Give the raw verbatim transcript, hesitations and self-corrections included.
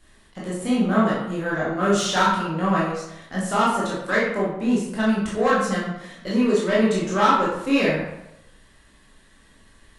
At the same moment he heard a most shocking noise, and saw such a frightful beast coming towards him that he was ready to drop with fear.